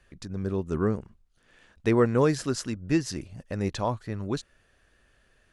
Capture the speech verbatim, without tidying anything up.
in the middle of the room. They were noiselessly busy, and they talked in whispers.